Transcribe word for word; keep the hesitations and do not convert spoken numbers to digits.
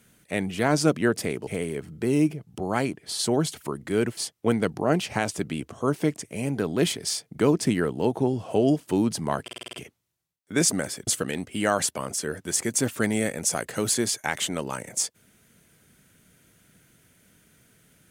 and jazz up your table. Have big, bright, sourced for good. When the brunch has to be perfect and delicious, go to your local Whole Foods Market. This message is from N P R sponsor, the Schizophrenia and Psychosis Action Alliance.